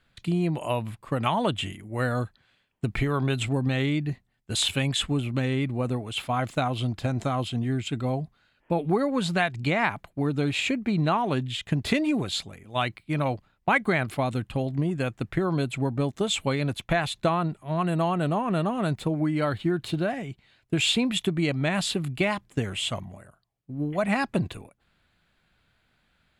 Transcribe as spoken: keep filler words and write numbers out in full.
scheme of chronology where the pyramids were made, the Sphinx was made, whether it was five thousand, ten thousand years ago. But where was that gap where there should be knowledge continuously? Like, you know, my grandfather told me that the pyramids were built this way, and it's passed on, on and on and on and on until we are here today. There seems to be a massive gap there somewhere. What happened to it?